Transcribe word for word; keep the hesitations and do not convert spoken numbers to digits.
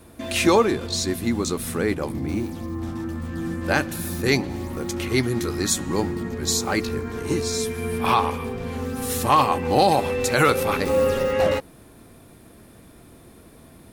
Curious if he was afraid of me. That thing that came into this room beside him is far, far more terrifying.